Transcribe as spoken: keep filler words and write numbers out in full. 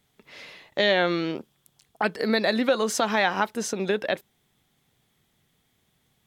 Øhm, og, men alligevel så har jeg haft det sådan lidt, at